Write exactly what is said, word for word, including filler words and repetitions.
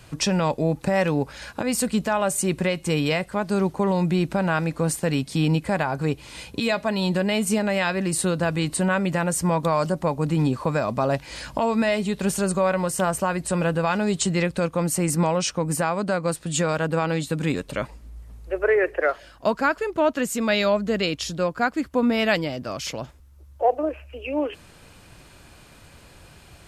učeno u Peru, a visoki talasi prete i Ekvadoru, Kolumbiji, Panami, Kostariki i Nikaragvi. I Japan i Indonezija najavili su da bi tsunami danas mogao da pogodi njihove obale. O ovome jutros razgovaramo sa Slavicom Radovanović, direktorkom Seizmološkog zavoda. Gospođo Radovanović, dobro jutro. Dobro jutro. O kakvim potresima je ovde reč? Do kakvih pomeranja je došlo? Oblast južno